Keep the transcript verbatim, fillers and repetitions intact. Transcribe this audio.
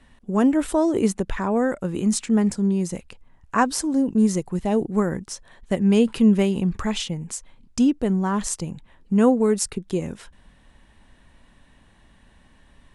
Wonderful is the power of instrumental music, absolute music without words that may convey impressions, deep and lasting, no words could give.